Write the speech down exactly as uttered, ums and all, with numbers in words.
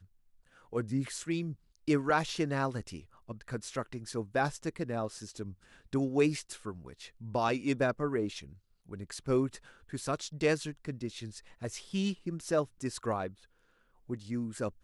or the extreme irrationality of constructing so vast a canal system, the waste from which, by evaporation, when exposed to such desert conditions as he himself describes, would use up